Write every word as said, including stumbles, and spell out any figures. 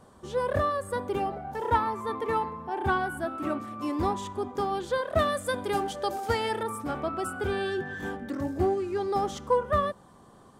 Же разотрем, разотрем, разотрем, и ножку тоже разотрем, чтоб выросла побыстрей. Другую ножку раз.